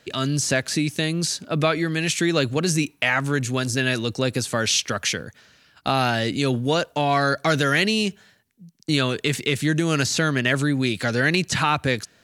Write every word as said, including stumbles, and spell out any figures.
unsexy things about your ministry? Like, what does the average Wednesday night look like as far as structure? Uh, you know, what are, are there any, you know, if, if you're doing a sermon every week, are there any topics